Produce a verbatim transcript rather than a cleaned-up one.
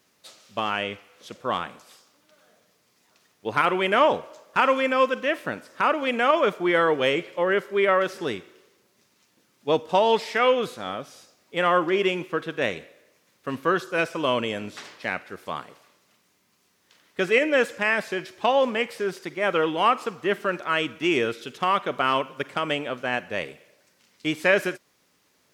by surprise. Well, how do we know? How do we know the difference? How do we know if we are awake or if we are asleep? Well, Paul shows us in our reading for today from First Thessalonians chapter five. Because in this passage, Paul mixes together lots of different ideas to talk about the coming of that day. He says it's